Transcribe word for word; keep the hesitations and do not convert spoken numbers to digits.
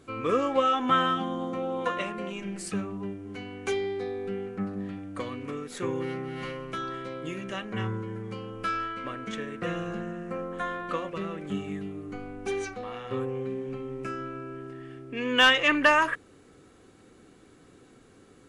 Mưa qua mau em nhìn sâu, còn mưa xuống như tháng năm. Màn trời đã có bao nhiêu mà hận, nay em đã